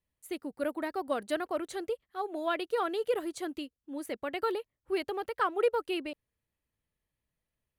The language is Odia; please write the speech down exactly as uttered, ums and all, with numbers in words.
ସେ କୁକୁରଗୁଡ଼ାକ ଗର୍ଜନ କରୁଛନ୍ତି ଆଉ ମୋ ଆଡ଼ିକି ଅନେଇକି ରହିଛନ୍ତି । ମୁଁ ସେପଟେ ଗଲେ ହୁଏତ ମତେ କାମୁଡ଼ିପକେଇବେ ।